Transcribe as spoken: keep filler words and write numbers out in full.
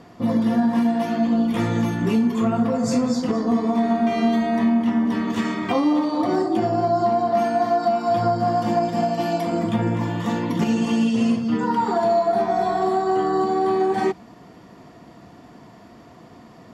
When Christ was born on earth, divine.